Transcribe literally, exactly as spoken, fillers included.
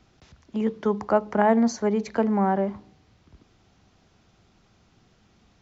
ютуб как правильно сварить кальмары